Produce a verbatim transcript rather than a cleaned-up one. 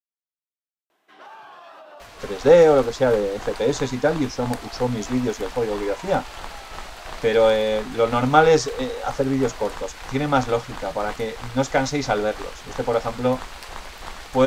tres D o lo que sea de F P S y tal, y usó, usó mis vídeos y el código que yo hacía. Pero eh, lo normal es eh, hacer vídeos cortos. Tiene más lógica para que no os canséis al verlos. Este, por ejemplo, puede